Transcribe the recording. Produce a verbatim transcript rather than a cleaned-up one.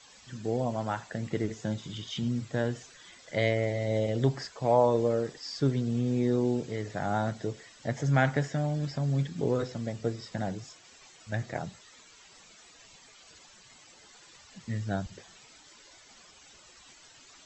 Muito boa, uma marca interessante de tintas. É, Lux Color, Souvenir, exato. Essas marcas são, são muito boas, são bem posicionadas no mercado. Exato.